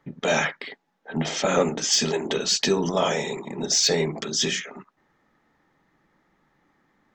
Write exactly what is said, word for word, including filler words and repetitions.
back and found the cylinder still lying in the same position.